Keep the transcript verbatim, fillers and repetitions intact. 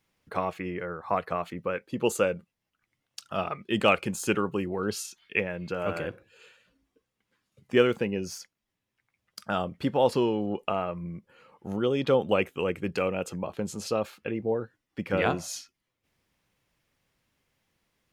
coffee or hot coffee, but people said um, it got considerably worse. And uh, okay. the other thing is um, people also um, really don't like the, like the donuts and muffins and stuff anymore because